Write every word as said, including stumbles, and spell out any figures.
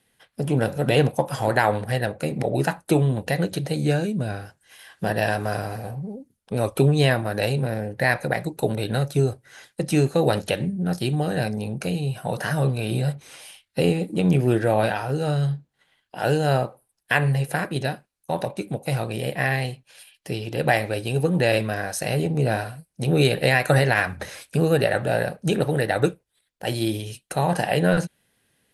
Nói chung là có để một cái hội đồng hay là một cái bộ quy tắc chung mà các nước trên thế giới mà mà đà, mà ngồi chung với nhau mà để mà ra cái bản cuối cùng thì nó chưa nó chưa có hoàn chỉnh, nó chỉ mới là những cái hội thảo hội nghị thôi. Thế giống như vừa rồi ở ờ, ở ờ, Anh hay Pháp gì đó có tổ chức một cái hội nghị a i, thì để bàn về những cái vấn đề mà sẽ giống như là những vấn đề a i có thể làm, những vấn đề đạo, nhất là vấn đề đạo đức. Tại vì có thể nó